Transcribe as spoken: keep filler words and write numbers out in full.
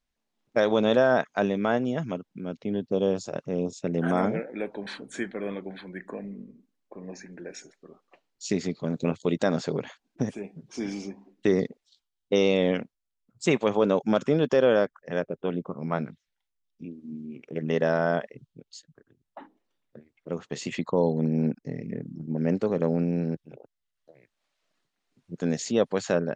Eh, Bueno, era Alemania, Mar- Martín Lutero es, es Ah, no, alemán. lo confu- sí, perdón, lo confundí con, con los ingleses, perdón. Sí, sí, con, con los puritanos, seguro. Sí, sí, sí, sí. Sí, eh, sí, pues bueno, Martín Lutero era, era católico romano y él era, eh, para algo específico, un eh, momento que era un, pertenecía pues